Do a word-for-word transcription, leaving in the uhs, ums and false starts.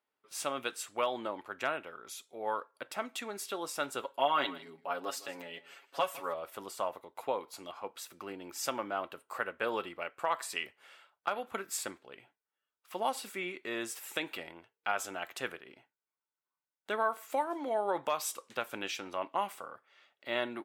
some of its well-known progenitors, or attempt to instill a sense of awe in you by listing a plethora of philosophical quotes in the hopes of gleaning some amount of credibility by proxy, I will put it simply. Philosophy is thinking as an activity. There are far more robust definitions on offer, and